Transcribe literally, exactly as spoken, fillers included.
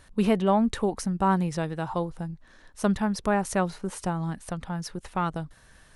We had long talks in Barney's over the whole thing, sometimes by ourselves with Starlight, sometimes with Father.